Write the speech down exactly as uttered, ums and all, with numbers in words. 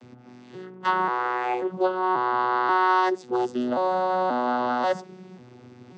I once was lost.